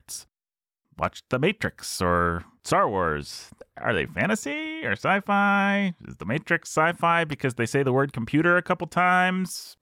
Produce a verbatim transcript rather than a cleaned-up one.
Watch The Matrix or Star Wars. Are they fantasy or sci-fi? Is The Matrix sci-fi because they say the word computer a couple times?